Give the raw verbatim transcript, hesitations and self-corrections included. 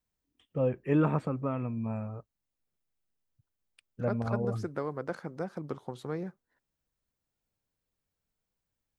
طيب ايه اللي حصل بقى لما خد لما خد هو نفس الدوامة، دخل دخل بال خمسمية.